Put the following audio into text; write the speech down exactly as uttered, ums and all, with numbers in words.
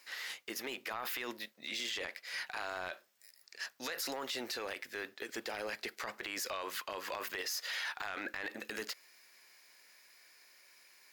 It's me, Garfield Zizek. Uh, let's launch into like the the dialectic properties of of of this, um, and the. T-